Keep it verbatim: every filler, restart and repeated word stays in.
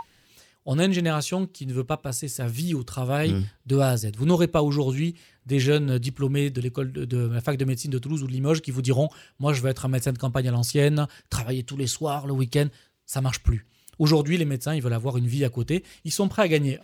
On a une génération qui ne veut pas passer sa vie au travail mmh. de A à Z. Vous n'aurez pas aujourd'hui des jeunes diplômés de l'école de, de la fac de médecine de Toulouse ou de Limoges qui vous diront « Moi, je veux être un médecin de campagne à l'ancienne, travailler tous les soirs, le week-end. » Ça ne marche plus. Aujourd'hui, les médecins, ils veulent avoir une vie à côté. Ils sont prêts à gagner